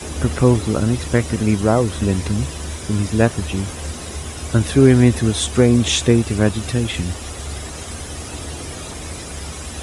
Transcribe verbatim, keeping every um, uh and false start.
proposal unexpectedly roused Linton from his lethargy and threw him into a strange state of agitation.